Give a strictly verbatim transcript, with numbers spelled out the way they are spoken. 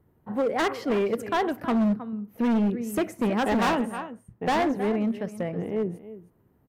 Well, actually, it's kind of come three sixty, hasn't it? It has. That is really interesting. It is.